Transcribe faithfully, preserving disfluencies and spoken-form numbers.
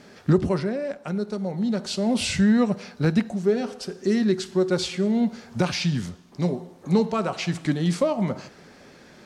Le projet a notamment mis l'accent sur la découverte et l'exploitation d'archives. Non, non pas d'archives cunéiformes,